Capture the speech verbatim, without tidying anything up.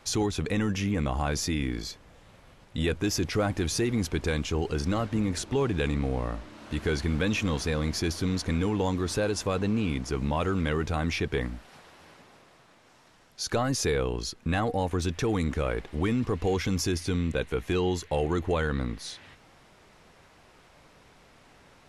source of energy in the high seas. Yet this attractive savings potential is not being exploited anymore because conventional sailing systems can no longer satisfy the needs of modern maritime shipping. SkySails now offers a towing kite wind propulsion system that fulfills all requirements.